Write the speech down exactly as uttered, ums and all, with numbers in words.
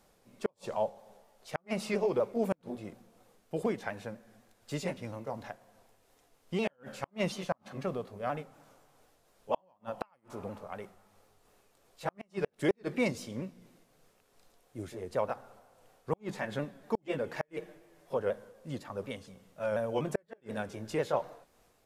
较小，墙面吸后的部分土体不会产生极限平衡状态，因而墙面系上承受的土压力往往呢大于主动土压力，墙面系的绝对的变形有时也较大，容易产生构件的开裂或者异常的变形。呃，我们在这里呢仅介绍